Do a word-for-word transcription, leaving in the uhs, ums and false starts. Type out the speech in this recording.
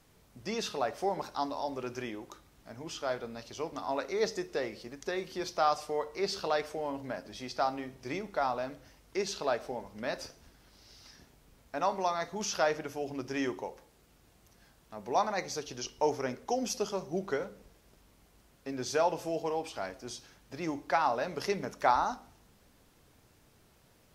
Die is gelijkvormig aan de andere driehoek. En hoe schrijf je dat netjes op? Nou, allereerst dit tekentje. Dit tekentje staat voor is gelijkvormig met. Dus hier staat nu driehoek K L M is gelijkvormig met. En dan belangrijk, hoe schrijf je de volgende driehoek op? Nou, belangrijk is dat je dus overeenkomstige hoeken in dezelfde volgorde opschrijft. Dus driehoek K L M begint met K.